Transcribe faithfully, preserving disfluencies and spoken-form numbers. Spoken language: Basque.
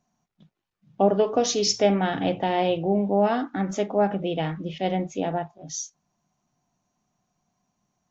Orduko sistema eta egungoa antzekoak dira, diferentzia batez.